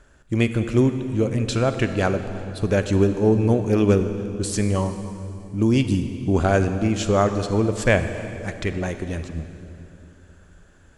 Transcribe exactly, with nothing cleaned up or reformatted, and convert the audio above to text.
You may conclude your interrupted gallop so that you will owe no ill will to Signor Luigi, who has indeed throughout this whole affair acted like a gentleman.